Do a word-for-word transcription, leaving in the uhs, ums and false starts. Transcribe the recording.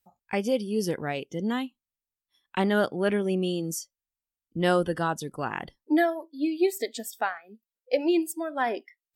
I did use it right, didn't I? I know it literally means, no, the gods are glad. No, you used it just fine. It means more like,